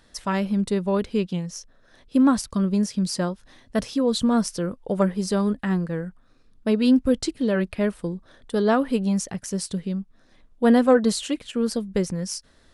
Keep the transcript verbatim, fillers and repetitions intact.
satisfy him to avoid Higgins. He must convince himself that he was master over his own anger, by being particularly careful to allow Higgins access to him, whenever the strict rules of business